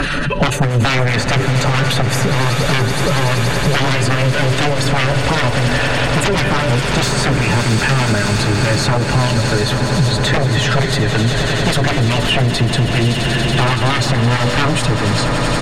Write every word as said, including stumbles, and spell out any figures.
offering various different types of, of, of, of lies and, and things throughout the park. And I thought the fact that just simply having Paramount as their sole partner for this was too restrictive, and this will give them an opportunity to be diverse in their approach to things.